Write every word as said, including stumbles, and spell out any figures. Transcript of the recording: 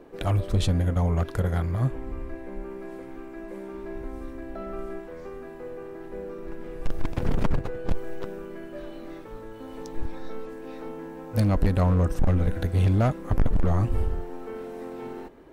අලුත් version එක download කරගන්නවා. දැන් අපේ download folder එකට ගිහිල්ලා අපිට පුළුවන්